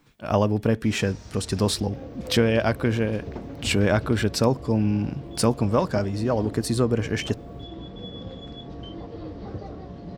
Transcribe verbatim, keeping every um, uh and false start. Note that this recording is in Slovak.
alebo prepíše proste doslov. Čo je akože, čo je akože celkom, celkom veľká vízia, lebo keď si zoberieš ešte